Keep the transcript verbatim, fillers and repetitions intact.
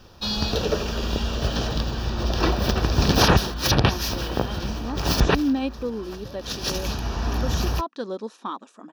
Well, she made believe that she did, but she hopped a little farther from it.